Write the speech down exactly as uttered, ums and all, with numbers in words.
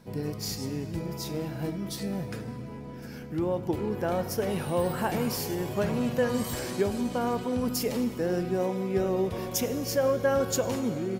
的直觉很准，若不到最后还是会等，拥抱不见的拥有，牵手到终日。